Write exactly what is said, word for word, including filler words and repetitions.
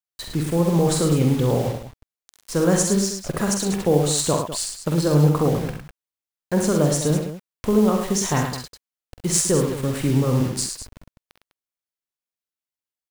before the mausoleum door. Sylvester's accustomed horse stops of his own accord, and Sylvester, pulling off his hat, is still for a few moments.